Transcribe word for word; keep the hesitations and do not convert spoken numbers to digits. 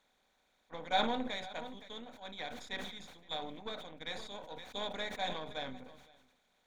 Programon kaj statuton oni akceptis dum la unua kongreso oktobre kaj novembre.